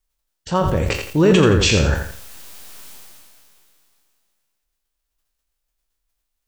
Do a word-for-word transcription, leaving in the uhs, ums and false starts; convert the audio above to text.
Topic: Literature.